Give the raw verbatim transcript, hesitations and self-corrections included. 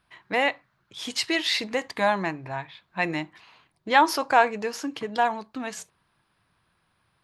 Ve hiçbir şiddet görmediler. Hani, yan sokağa gidiyorsun, kediler mutlu mesut.